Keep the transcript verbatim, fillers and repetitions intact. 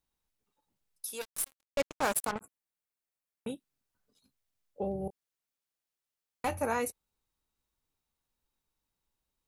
que eu sei que tá no filme, ou atrás,